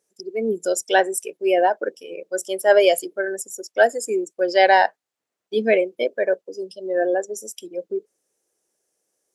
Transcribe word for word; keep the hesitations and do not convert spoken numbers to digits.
de mis dos clases que fui a dar, porque pues quién sabe, y así fueron esas dos clases y después ya era diferente, pero pues en general las veces que yo fui